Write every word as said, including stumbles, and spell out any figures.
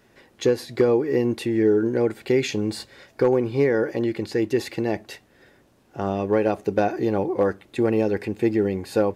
just go into your notifications, go in here, and you can say disconnect uh, right off the bat, you know, or do any other configuring. So